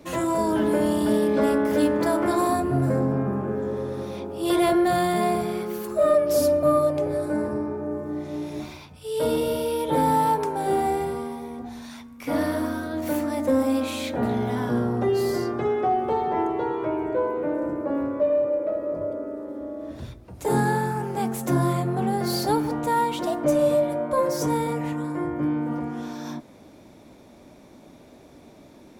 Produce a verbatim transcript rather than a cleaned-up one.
Pour lui, les cryptogrammes, il aimait Franz Maudlin. Il aimait Karl Friedrich Gauss. D'un extrême le sauvetage, dit-il, pensais-je.